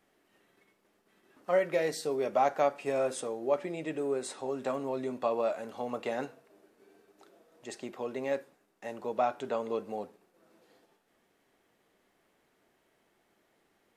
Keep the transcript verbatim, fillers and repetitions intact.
Alright guys, so we are back up here. So what we need to do is hold down volume power and home again. Just keep holding it and go back to download mode.